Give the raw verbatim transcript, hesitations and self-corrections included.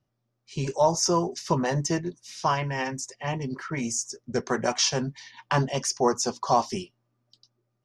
He also fomented, financed, and increased the production and exports of coffee.